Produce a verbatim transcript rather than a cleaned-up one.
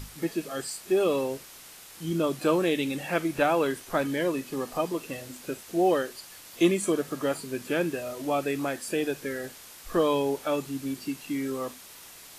bitches are still, you know, donating in heavy dollars primarily to Republicans to thwart any sort of progressive agenda, while they might say that they're pro-L G B T Q or